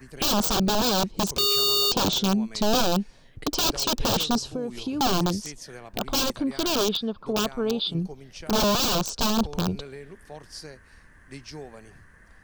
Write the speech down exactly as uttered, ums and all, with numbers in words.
Yes, I believe his invitation today could tax your patience for a few moments upon the consideration of cooperation from a moral standpoint.